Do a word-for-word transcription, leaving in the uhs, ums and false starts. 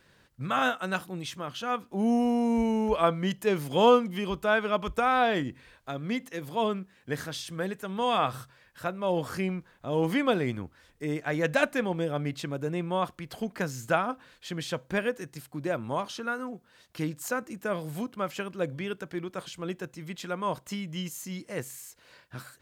מה אנחנו נשמע עכשיו? או, עמית עברון, גבירותיי ורבותיי. עמית עברון לחשמל את המוח. אחד מהאורחים האהובים עלינו. הידעתם, אומר עמית, שמדעני מוח פיתחו כסדה שמשפרת את תפקודי המוח שלנו? כיצד התערבות מאפשרת להגביר את הפעילות החשמלית הטבעית של המוח, T D C S.